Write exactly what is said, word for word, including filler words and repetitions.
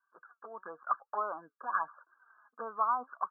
exporters of oil and gas, the rise of